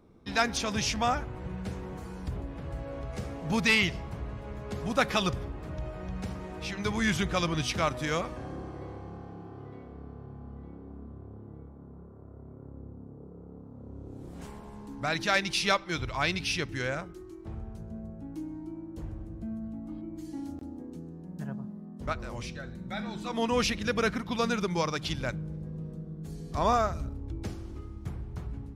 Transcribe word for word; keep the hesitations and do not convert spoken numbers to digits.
Çalışma bu değil. Bu da kalıp. Şimdi bu yüzün kalıbını çıkartıyor. Belki aynı kişi yapmıyordur. Aynı kişi yapıyor ya. Merhaba. Ben, hoş geldin. Ben olsam onu o şekilde bırakır kullanırdım bu arada kilden. Ama